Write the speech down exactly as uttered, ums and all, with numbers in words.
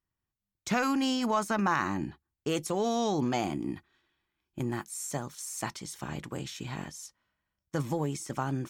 Tony was a man. It's all men. In that self-satisfied way she has. The voice of unfair.